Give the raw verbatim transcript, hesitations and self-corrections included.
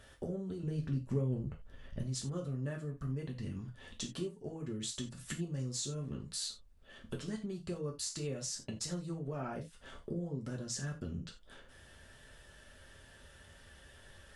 only lately grown, and his mother never permitted him to give orders to the female servants. But let me go upstairs and tell your wife all that has happened.